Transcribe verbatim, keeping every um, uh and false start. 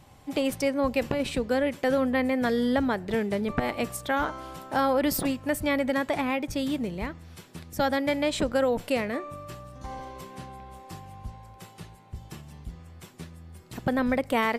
Taste ചെയ്ത് നോക്കിയപ്പോൾ sugar ഇട്ടത് കൊണ്ട് തന്നെ നല്ല മധുരമുണ്ട്. ഇനിയിപ്പോൾ എക്സ്ട്രാ ഒരു സ്വീറ്റ്നെസ് ഞാൻ ഇതിനകത്ത് ആഡ് ചെയ്യുന്നില്ല. സോ അതുകൊണ്ട് തന്നെ ഷുഗർ ഓക്കെയാണ്. അപ്പം നമ്മുടെ ക്യാരറ്റ്